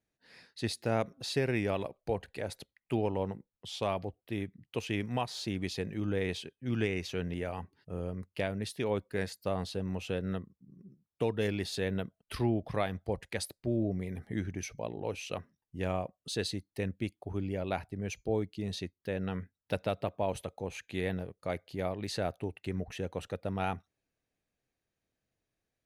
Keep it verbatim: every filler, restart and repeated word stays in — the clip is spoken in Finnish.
Siis tämä Serial Podcast tuolloin saavutti tosi massiivisen yleis- yleisön ja ö, käynnisti oikeastaan semmoisen todellisen true crime podcast-boomin Yhdysvalloissa. Ja se sitten pikkuhiljaa lähti myös poikiin sitten tätä tapausta koskien kaikkia lisää tutkimuksia, koska tämä